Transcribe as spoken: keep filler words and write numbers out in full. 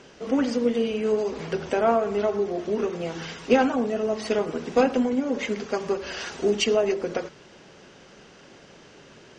Пользовали ее доктора мирового уровня, и она умерла все равно. И поэтому у нее, в общем-то, как бы у человека так